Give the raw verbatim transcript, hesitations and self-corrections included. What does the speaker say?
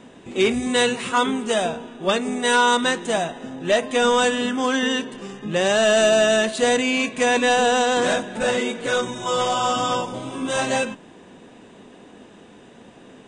إن الحمد والنعمة لك والملك لا شريك له. لبيك اللهم لبيك.